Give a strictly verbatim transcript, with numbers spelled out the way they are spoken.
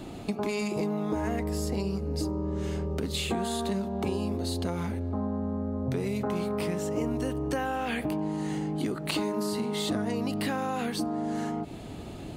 Be in magazines, but you still be my star, baby. Cause in the dark you can see shiny cars.